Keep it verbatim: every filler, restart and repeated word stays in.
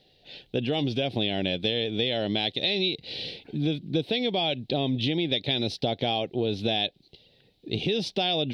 The drums definitely aren't it. They they are immaculate. And he, the the thing about um, Jimmy that kind of stuck out was that his style of